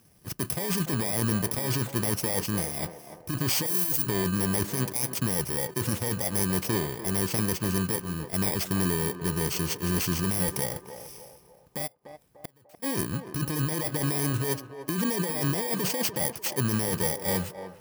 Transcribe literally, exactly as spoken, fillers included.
It's because of the rhyme and because of Without Charging Air, people say Lizzie Borden and they think ex-murderer, if you've heard that name at all. I know some listeners in Britain are not as familiar with this as, as this is in America. But at the time, people had made up their minds that even though there are no other suspects in the murder of